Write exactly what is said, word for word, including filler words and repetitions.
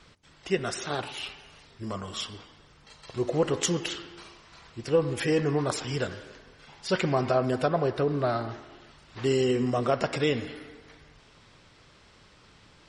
tena sara ny manao soa loko ohatra tsotra hitanao mifehny anao na sahirana saky mandalo ny antana mahita na le mangataky reny